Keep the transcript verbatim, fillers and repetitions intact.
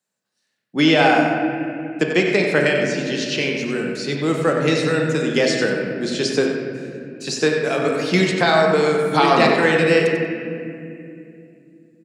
We, uh, the big thing for him is he just changed rooms. He moved from his room to the guest room. It was just a, just a, a huge power move. Power we decorated move. it.